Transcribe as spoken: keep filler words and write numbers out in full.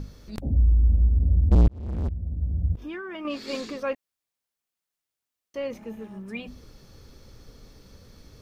hear anything because I says because the wreath